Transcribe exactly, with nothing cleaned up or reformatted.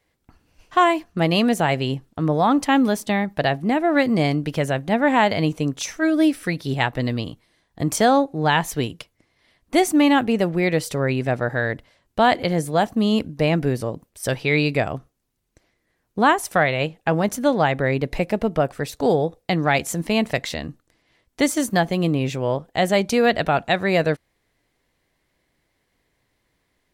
Hi, my name is Ivy. I'm a longtime listener, but I've never written in because I've never had anything truly freaky happen to me until last week. This may not be the weirdest story you've ever heard, but it has left me bamboozled, so here you go. Last Friday, I went to the library to pick up a book for school and write some fan fiction. This is nothing unusual, as I do it about every other